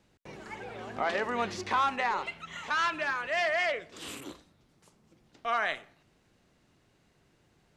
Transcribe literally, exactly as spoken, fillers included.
All right, everyone, just calm down. Calm down. Hey, hey. All right.